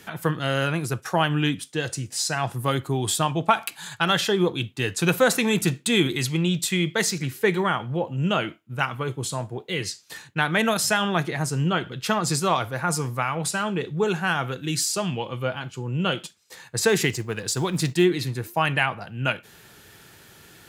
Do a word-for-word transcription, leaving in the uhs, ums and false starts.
from, uh, I think it's the Prime Loops Dirty South vocal sample pack, and I'll show you what we did. So the first thing we need to do is we need to basically figure out what note that vocal sample is. Now, it may not sound like it has a note, but chances are if it has a vowel sound, it will have at least somewhat of an actual note associated with it. So what we need to do is we need to find out that note.